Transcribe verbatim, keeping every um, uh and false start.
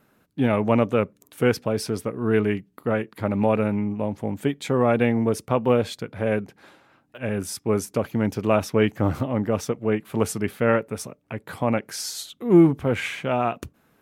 you know, one of the first places that really great kind of modern long-form feature writing was published. It had, as was documented last week on, on Gossip Week, Felicity Ferret, this iconic, super sharp